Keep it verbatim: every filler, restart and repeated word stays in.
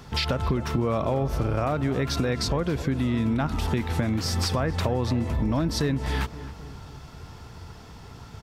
Stadtkultur auf Radio X-Lax, heute für die Nachtfrequenz zweitausendneunzehn.